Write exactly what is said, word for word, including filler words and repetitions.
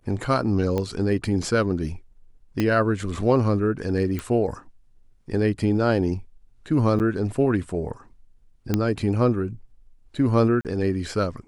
in cotton mills in eighteen seventy. The average was one hundred eighty-four. In eighteen ninety, two hundred forty-four. In nineteen hundred, two hundred eighty-seven.